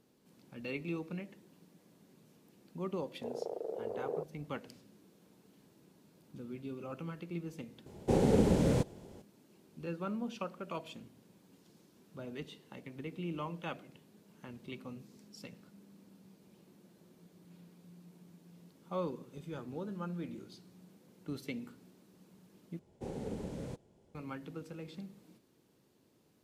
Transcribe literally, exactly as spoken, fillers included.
I'll directly open it. Go to options and tap on sync button. The video will automatically be synced. There's one more shortcut option by which I can directly long tap it and click on sync. However, if you have more than one videos to sync, you can on multiple selection